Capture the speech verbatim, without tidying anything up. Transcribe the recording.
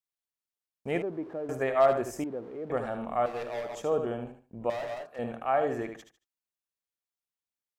Neither because they are the seed of Abraham are they all children, but in Isaac